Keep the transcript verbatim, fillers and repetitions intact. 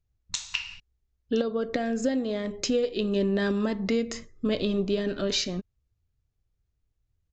Lobo Tanzania tye i ng'e nam madit me Indian Ocean.